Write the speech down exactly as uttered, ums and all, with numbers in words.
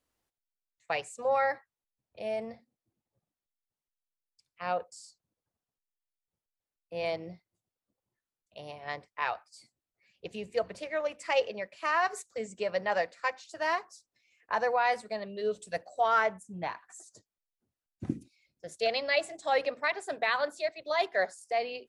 Twice more, in, out, in, and out. If you feel particularly tight in your calves, please give another touch to that. Otherwise, we're going to move to the quads next. So standing nice and tall, you can practice some balance here if you'd like, or steady